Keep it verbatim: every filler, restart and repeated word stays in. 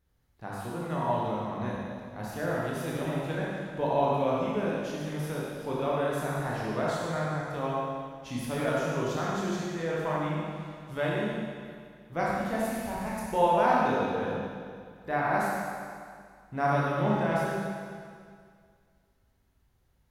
تعصب ناآگاهانه. از کردم یه سری ممکنه با آگاهی به چیزی مثل خدا برسن، تجربهش کنن، حتی چیزهایی براشون روشن بشه به شکل عرفانی، ولی وقتی کسی فقط باور داره، در اصل نود و نه درصد